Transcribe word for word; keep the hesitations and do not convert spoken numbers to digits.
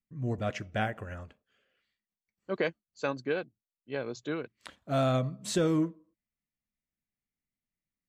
more about your background. Okay. Sounds good. Yeah, let's do it. Um, so